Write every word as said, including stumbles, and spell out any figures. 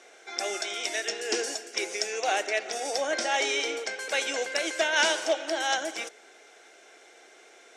เท่านี้นะหรือที่ถือว่าแทนหัวใจไปอยู่ไกลตาคงหาจิต